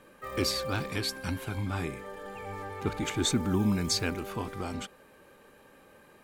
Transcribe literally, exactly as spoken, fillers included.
Es war erst Anfang Mai. Doch die Schlüsselblumen in Sandalford waren